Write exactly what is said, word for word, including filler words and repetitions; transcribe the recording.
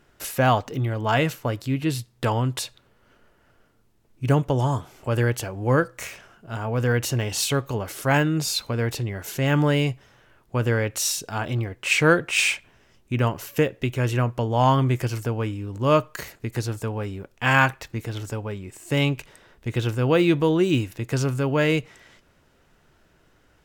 felt in your life like you just don't, you don't belong, whether it's at work, uh, whether it's in a circle of friends, whether it's in your family, whether it's uh, in your church. You don't fit because you don't belong because of the way you look, because of the way you act, because of the way you think, because of the way you believe, because of the way